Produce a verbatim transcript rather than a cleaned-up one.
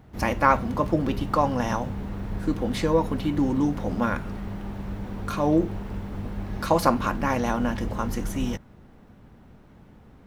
สายตาผมก็พุ่งไปที่กล้องแล้วคือผมเชื่อว่าคนที่ดูรูปผมอ่ะเขาเขาสัมผัสได้แล้วนะถึงความเซ็กซี่